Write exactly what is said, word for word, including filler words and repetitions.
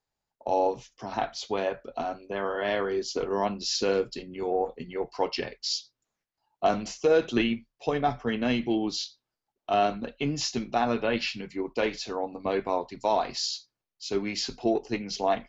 of perhaps where um, there are areas that are underserved in your in your projects. And thirdly, PoiMapper enables um, instant validation of your data on the mobile device. So we support things like